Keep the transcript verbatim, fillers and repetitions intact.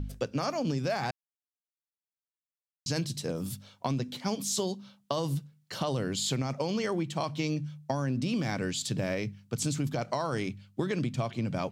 But not only that, representative on the Council of Colors. So not only are we talking R and D matters today, but since we've got Ari, we're going to be talking about